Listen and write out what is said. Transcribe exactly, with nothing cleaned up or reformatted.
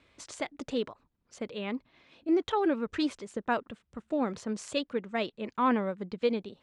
"Set the table," said Anne, in the tone of a priestess about to perform some sacred rite in honor of a divinity.